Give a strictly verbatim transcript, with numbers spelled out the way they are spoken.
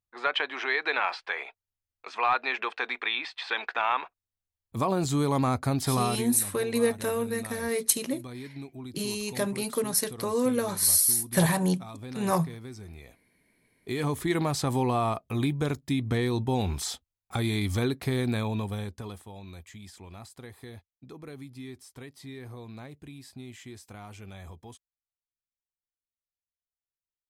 Začať už o jedenástej. Zvládneš dovtedy prísť sem k nám? Valenzuela má canceláriu. Fue el libertador de acá de Chile y también conocer todos los trámites. No. Jeho firma sa volá Liberty Bail Bonds a jej veľké neonové telefónne číslo na streche dobre vidieť z tretieho najprísnejšie stráženého postu.